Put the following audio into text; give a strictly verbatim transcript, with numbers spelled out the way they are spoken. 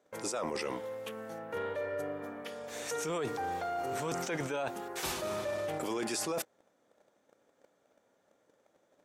Замужем. Тонь, вот тогда. Владислав